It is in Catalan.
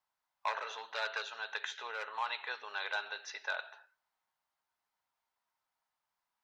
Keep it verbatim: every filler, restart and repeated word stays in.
El resultat és una textura harmònica d'una gran densitat.